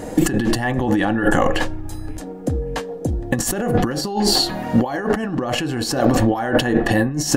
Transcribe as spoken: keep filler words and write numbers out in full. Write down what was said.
to detangle the undercoat. Instead of bristles, wire pin brushes are set with wire type pins